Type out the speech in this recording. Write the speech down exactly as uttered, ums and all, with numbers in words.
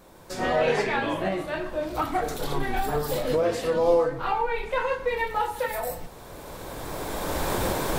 Bless the Lord. Oh, we got it in myself.